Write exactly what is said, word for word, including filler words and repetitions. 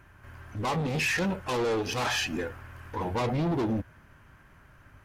Va néixer a l'Alsàcia, però va viure un